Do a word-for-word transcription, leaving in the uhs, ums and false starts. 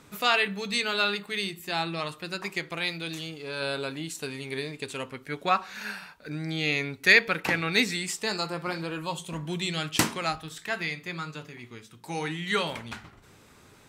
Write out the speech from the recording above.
Fare il budino alla liquirizia. Allora aspettate che prendo gli, eh, la lista degli ingredienti, che ce l'ho proprio qua. Niente, perché non esiste. Andate a prendere il vostro budino al cioccolato scadente e mangiatevi questo. Coglioni.